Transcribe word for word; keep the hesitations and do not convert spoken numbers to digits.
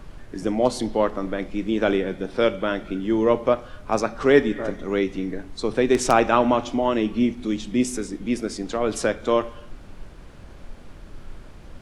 is the most important bank in Italy and the third bank in Europe, uh, has a credit right. rating. So they decide how much money give to each business, business in travel sector.